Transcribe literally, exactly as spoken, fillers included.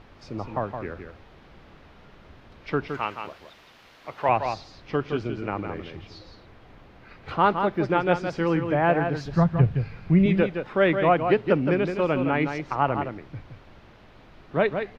It's in the heart here. Church conflict across churches and denominations. Conflict is not necessarily bad or destructive. We need to pray, God, get the Minnesota nice out of me. Right?